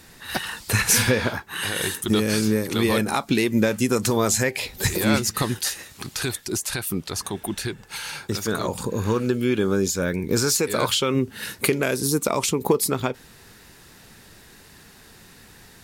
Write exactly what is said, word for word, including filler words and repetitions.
Das wäre wär, wär, wär ein ablebender Dieter Thomas Heck. Ja, es kommt, trifft, ist treffend, das kommt gut hin. Das ich bin kommt. auch hundemüde, muss ich sagen. Es ist jetzt ja. auch schon, Kinder, es ist jetzt auch schon kurz nach halb